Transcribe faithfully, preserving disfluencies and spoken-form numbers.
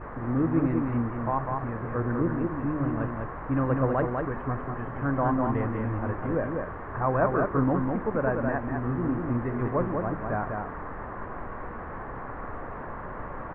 moving in, in prophecy, or they're moving in feeling like, you know, like a light switch must have just turned on one day and they knew how to do it. However, for most people that I've met moving these things, it wasn't like that.